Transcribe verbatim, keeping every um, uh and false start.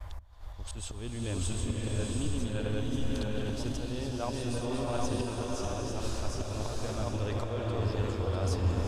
pour se sauver lui-même. La limite, la limite, cette année, l'arbre se sauve, c'est un peu de récolte, voilà, c'est